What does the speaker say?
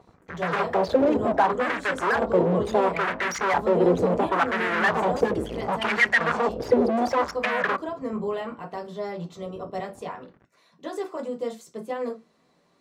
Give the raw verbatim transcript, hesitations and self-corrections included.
Possono imparare per iniziare a povědět skutkowało okropnym bólem, a także licznymi operacjami. Joseph chodził też w specjalnych